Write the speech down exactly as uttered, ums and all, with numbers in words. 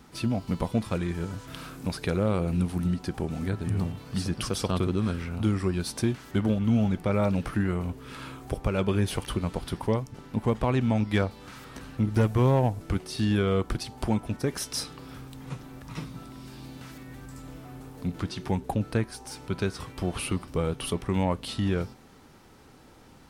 Effectivement, mais par contre, allez, euh, dans ce cas-là, euh, ne vous limitez pas au manga d'ailleurs. Non, lisez toutes sortes de joyeuseté. Mais bon, nous, on n'est pas là non plus euh, pour palabrer sur tout n'importe quoi. Donc, on va parler manga. Donc, d'abord, petit, euh, petit point contexte. Donc, petit point contexte, peut-être pour ceux que, bah, tout simplement à qui. Euh,